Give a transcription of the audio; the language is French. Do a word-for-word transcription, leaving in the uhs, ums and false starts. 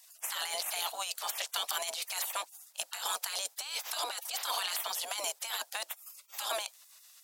Sarlène Feyroux est consultante en éducation et parentalité, formatrice en relations humaines et thérapeute formée